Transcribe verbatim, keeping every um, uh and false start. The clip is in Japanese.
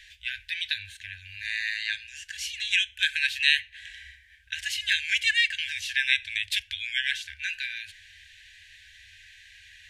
ってみたんですけれどもね、いや難しいね、色っぽい話ね。私には向いてないかもしれないとねちょっと思いました。なんか